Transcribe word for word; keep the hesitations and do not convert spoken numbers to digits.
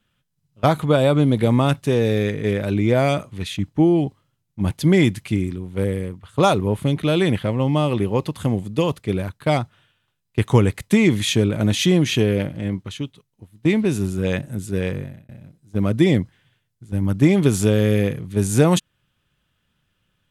רק בעיה במגמת אה, אה, עלייה ושיפור מתמיד, כאילו, ובכלל, באופן כללי, אני חייב לומר, לראות אתכם עובדות כלהקה, כקולקטיב של אנשים שהם פשוט עובדים בזה, זה, זה, זה מדהים. זה מדהים, וזה, וזה מה ש...